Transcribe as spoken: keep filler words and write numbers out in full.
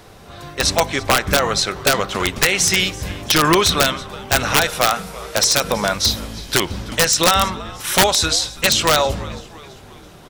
is occupied territory. They see Jerusalem and Haifa as settlements too. Islam forces Israel